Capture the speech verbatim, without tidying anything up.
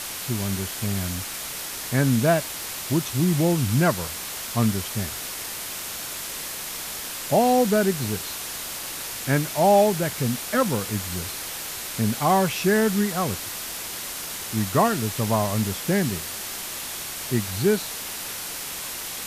to understand, and that which we will never understand. All that exists, and all that can ever exist in our shared reality, regardless of our understanding, exists